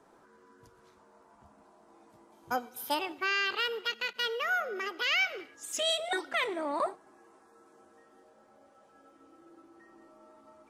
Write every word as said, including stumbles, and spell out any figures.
Obserbaran ta ka kano, madam? Sino kano?